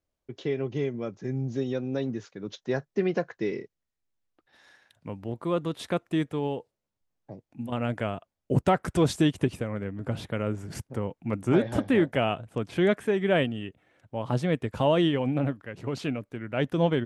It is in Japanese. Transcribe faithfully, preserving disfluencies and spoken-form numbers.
系のゲームは全然やんないんですけど、ちょっとやってみたくて、まあ、僕はどっちかっていうと、はい。まあなんか、オタクとして生きてきたので、昔からずっと、まあずはいっとといはいはい。うか、そう、中学生ぐらいに、もう初めて可愛い女の子が表紙に載ってるライトノベ